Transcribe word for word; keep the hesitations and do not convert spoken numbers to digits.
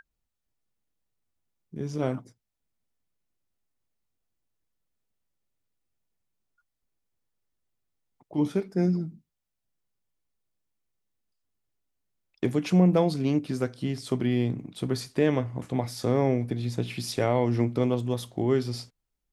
Exato. Com certeza. Eu vou te mandar uns links daqui sobre, sobre esse tema, automação, inteligência artificial, juntando as duas coisas.